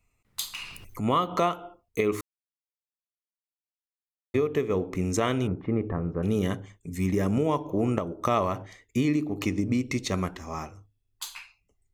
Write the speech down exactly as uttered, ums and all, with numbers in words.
Mwaka elfu vyote vya upinzani nchini Tanzania viliamua kuunda Ukawa ili kukidhibiti chama tawala.